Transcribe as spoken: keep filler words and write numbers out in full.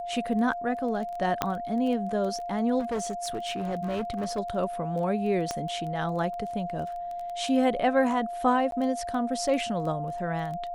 She could not recollect that on any of those annual visits which she had made to Mistletoe for more years than she now liked to think of, she had ever had five minutes' conversation alone with her aunt.